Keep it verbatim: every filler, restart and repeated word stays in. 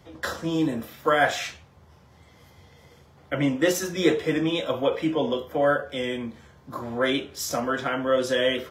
clean and fresh. I mean, this is the epitome of what people look for in great summertime rosé.